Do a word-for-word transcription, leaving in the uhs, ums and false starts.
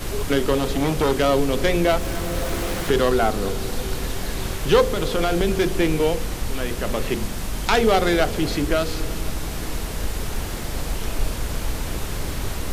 el conocimiento que cada uno tenga, pero hablarlo. Yo personalmente tengo una discapacidad. Hay barreras físicas